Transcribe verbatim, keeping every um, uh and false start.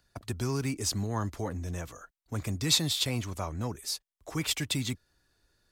Adaptability is more important than ever. When conditions change without notice, quick strategic